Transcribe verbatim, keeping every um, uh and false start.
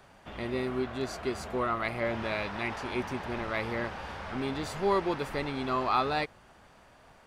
And then we just get scored on right here in the nineteenth, eighteenth minute right here. I mean, just horrible defending, you know. I like